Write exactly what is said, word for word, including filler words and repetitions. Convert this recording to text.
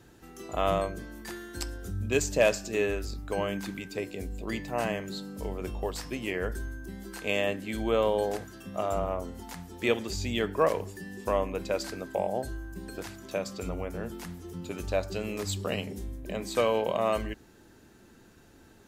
Um, this test is going to be taken three times over the course of the year, and you will um, be able to see your growth from the test in the fall to the test in the winter to the test in the spring. And so um, you're